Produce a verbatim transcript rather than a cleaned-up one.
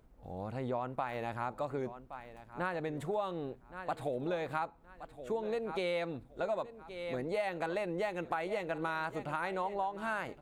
อ๋อถ้าย้อนไปนะครับก็คือน่าจะเป็นช่วงปฐมเลยครับช่วงเล่นเกมแล้วก็แบบเหมือนแย่งกันเล่นแย่งกันไปแย่งกันมาสุดท้ายน้องร้องไห้